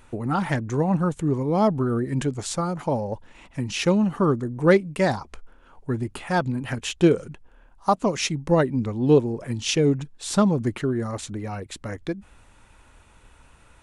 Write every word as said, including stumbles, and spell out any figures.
When I had drawn her through the library into the side hall and shown her the great gap where the cabinet had stood, I thought she brightened a little and showed some of the curiosity I expected.